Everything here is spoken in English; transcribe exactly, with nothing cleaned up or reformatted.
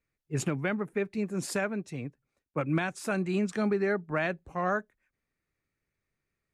It's November fifteenth and seventeenth, but Matt Sundin's going to be there, Brad Park,